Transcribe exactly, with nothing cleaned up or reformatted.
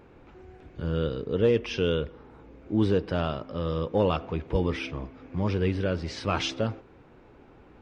Reč uzeta olako i površno može da izrazi svašta,